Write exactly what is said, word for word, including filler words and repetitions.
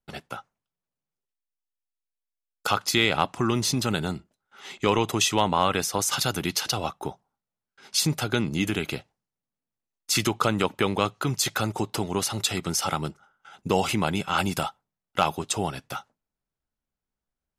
했다. 각지의 아폴론 신전에는 여러 도시와 마을에서 사자들이 찾아왔고 신탁은 이들에게 지독한 역병과 끔찍한 고통으로 상처 입은 사람은 너희만이 아니다 라고 조언했다.